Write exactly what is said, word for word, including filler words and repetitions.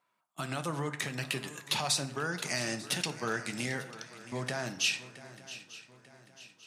Another road connected Tossenberg and Titelberg near Rodange.